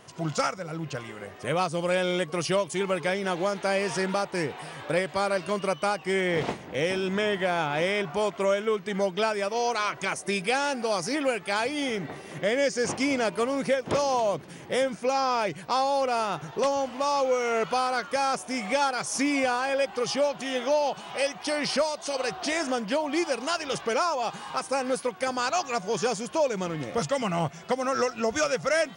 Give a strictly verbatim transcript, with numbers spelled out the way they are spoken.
expulsar de la lucha libre. Se va sobre el electroshock. Silver Caín aguanta ese embate. Prepara el contraataque. El Mega, el Potro, el último gladiador. Ah, castigando a Silver Caín en esa esquina con un headlock. En Fly. Ahora Long Flower para castigar así a electroshock. Y llegó el chair shot sobre Chessman. Joe Líder. Nadie lo esperaba. Hasta nuestro camarógrafo se asustó, Lema Núñez. Pues cómo no. Cómo no. Lo, lo vio de frente.